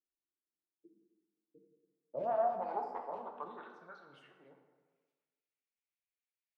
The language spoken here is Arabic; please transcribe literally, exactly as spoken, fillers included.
اه اه، ما انا لسه في اول الطريق، لسه نازل من شويه.